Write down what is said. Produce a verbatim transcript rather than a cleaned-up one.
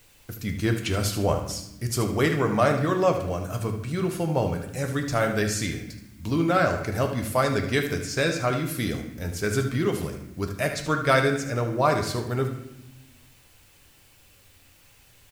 If you give just once, it's a way to remind your loved one of a beautiful moment every time they see it. Blue Nile can help you find the gift that says how you feel and says it beautifully, with expert guidance and a wide assortment of